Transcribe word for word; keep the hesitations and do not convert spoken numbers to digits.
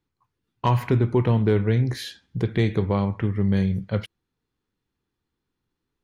After they put on their rings, they take a vow to remain abstinent.